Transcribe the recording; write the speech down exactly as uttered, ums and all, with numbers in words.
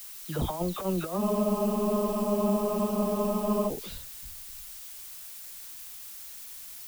The Hong Kong Ghost.